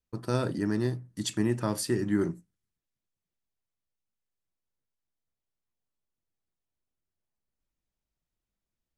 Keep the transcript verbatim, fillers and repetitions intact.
Mutlaka yemeni, içmeni tavsiye ediyorum.